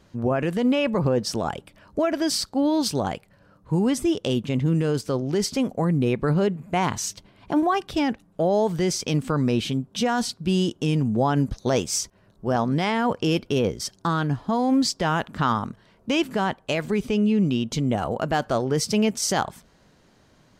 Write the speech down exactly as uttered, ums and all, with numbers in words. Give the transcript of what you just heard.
What are the neighborhoods like? What are the schools like? Who is the agent who knows the listing or neighborhood best? And why can't all this information just be in one place? Well, now it is on homes dot com. They've got everything you need to know about the listing itself.